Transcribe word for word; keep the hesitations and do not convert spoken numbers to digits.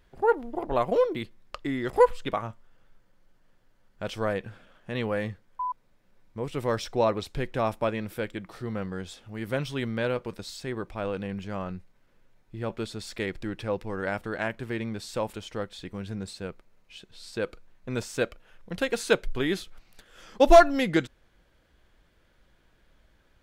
That's right. Anyway, most of our squad was picked off by the infected crew members. We eventually met up with a Saber pilot named John. He helped us escape through a teleporter after activating the self-destruct sequence in the sip. Sh sip. In the sip. We're gonna take a sip, please. Well, pardon me, good...